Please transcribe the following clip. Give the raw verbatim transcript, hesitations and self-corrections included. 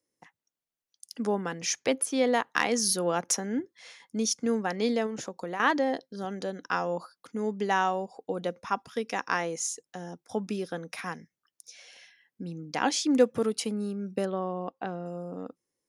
wo man spezielle Eissorten, nicht nur Vanille und Schokolade, sondern auch Knoblauch oder Paprika-Eis uh, probieren kann. Mým dalším doporučením bylo uh,